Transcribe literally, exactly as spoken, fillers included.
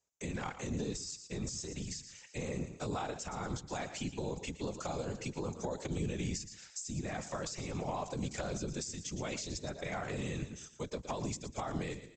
in our, in this in cities. And a lot of times Black people and people of color and people in poor communities see that firsthand more often because of the situations that they are in with the police department